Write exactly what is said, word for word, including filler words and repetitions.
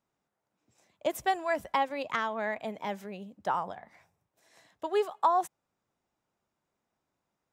It's been worth every hour and every dollar. But we've also